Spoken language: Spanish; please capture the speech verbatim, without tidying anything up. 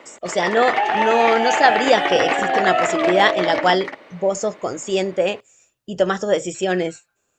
O sea, no, no, no sabrías que existe una posibilidad en la cual vos sos consciente y tomás tus decisiones.